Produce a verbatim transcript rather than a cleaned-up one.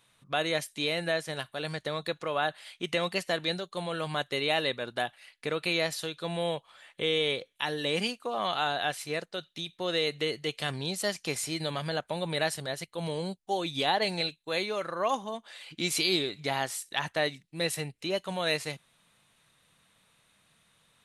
varias tiendas en las cuales me tengo que probar y tengo que estar viendo como los materiales, ¿verdad? Creo que ya soy como eh, alérgico a, a cierto tipo de, de, de camisas que sí, nomás me la pongo, mira, se me hace como un collar en el cuello rojo y sí, ya s- hasta me sentía como desesperado